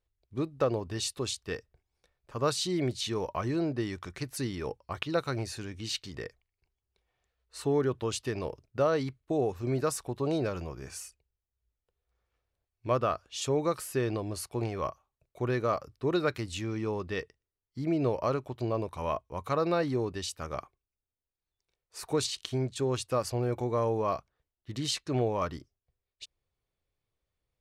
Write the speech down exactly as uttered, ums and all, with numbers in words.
ブッダの弟子として正しい道を歩んでゆく決意を明らかにする儀式で、僧侶としての第一歩を踏み出すことになるのです。まだ小学生の息子にはこれがどれだけ重要で意味のあることなのかはわからないようでしたが、少し緊張したその横顔は凛々しくもあり、